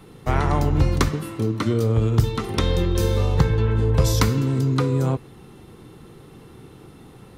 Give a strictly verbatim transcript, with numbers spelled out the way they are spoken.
Found for good, assuming the up.